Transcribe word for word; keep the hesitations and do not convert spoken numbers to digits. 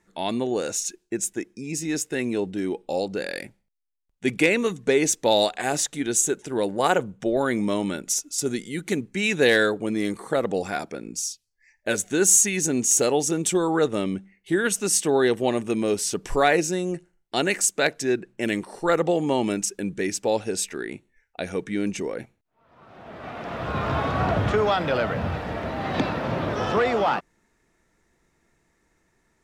on the list. It's the easiest thing you'll do all day. The game of baseball asks you to sit through a lot of boring moments so that you can be there when the incredible happens. As this season settles into a rhythm, here's the story of one of the most surprising, unexpected, and incredible moments in baseball history. I hope you enjoy. two one delivery. three one.